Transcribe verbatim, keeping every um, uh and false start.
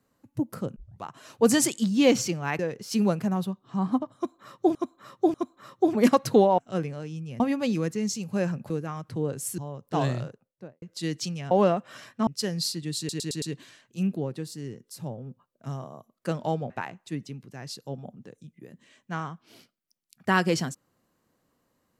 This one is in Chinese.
不可能吧？我真是一夜醒来的新闻看到说啊，我我我们要拖二零二一年，然后原本以为这件事情会很快，然后拖了四后到了对，就是今年欧了，然后正式就是是是英国就是从呃跟欧盟白就已经不再是欧盟的一员，那大家可以想